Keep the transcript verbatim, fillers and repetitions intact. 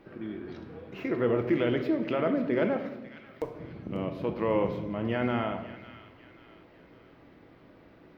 Y revertir la elección, claramente, ganar. Nosotros mañana